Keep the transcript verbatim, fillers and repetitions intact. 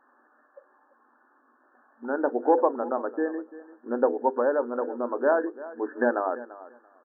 Mnaenda kukopa, mnanunua macheni, mnaenda kukopa hela, mnaenda kununua magari, mshindana na watu.